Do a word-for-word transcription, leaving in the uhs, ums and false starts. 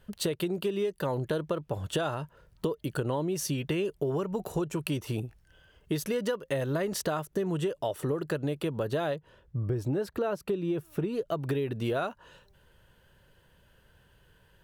जब check in के लिए काउंटर पर पहुँचा तो इकोनॉमी सीटें ओवरबुक हो चुकी थीं, इसलिए जब एयरलाइन स्टाफ़ ने मुझे ऑफ़लोड करने के बजाय बिज़नेस क्लास के लिए फ़्री अपग्रेड दिया